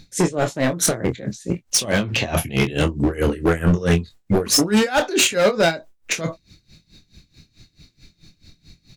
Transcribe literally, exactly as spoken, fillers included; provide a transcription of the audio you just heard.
Say his last name. I'm sorry, Jesse. Sorry, I'm caffeinated. I'm really rambling. We're... Were you at the show that Chuck